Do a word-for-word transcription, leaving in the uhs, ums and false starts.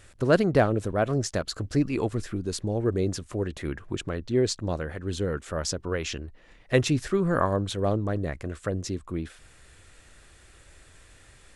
The letting down of the rattling steps completely overthrew the small remains of fortitude which my dearest mother had reserved for our separation, and she threw her arms around my neck in a frenzy of grief.